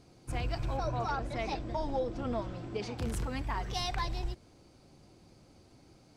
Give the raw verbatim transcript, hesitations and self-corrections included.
Cega ou, ou cobra, cega? cega? Ou outro nome? Deixa aqui nos comentários. Porque pode